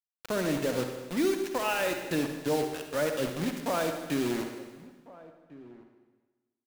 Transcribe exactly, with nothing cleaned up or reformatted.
current endeavor, you try to build this, right? Like you try to